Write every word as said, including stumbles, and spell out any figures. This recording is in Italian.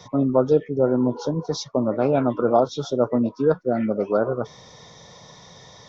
Coinvolgere più delle emozioni che secondo lei hanno prevalso sulla cognitiva creando le guerre e la